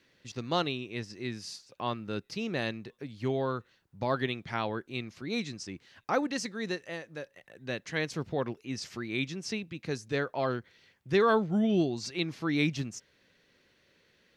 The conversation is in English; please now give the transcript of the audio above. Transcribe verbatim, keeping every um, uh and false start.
the money is is on the team end, your bargaining power in free agency. I would disagree that uh, that that transfer portal is free agency because there are there are rules in free agency.